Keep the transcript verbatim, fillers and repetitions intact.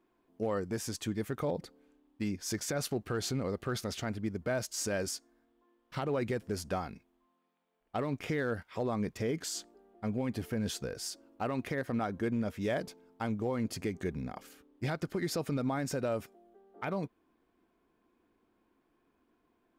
or this is too difficult. The successful person, or the person that's trying to be the best, says, how do I get this done? I don't care how long it takes. I'm going to finish this. I don't care if I'm not good enough yet. I'm going to get good enough. You have to put yourself in the mindset of, I don't